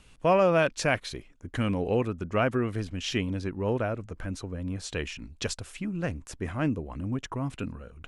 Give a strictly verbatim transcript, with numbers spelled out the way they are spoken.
"Follow that taxi," the colonel ordered the driver of his machine as it rolled out of the Pennsylvania station, just a few lengths behind the one in which Grafton rode.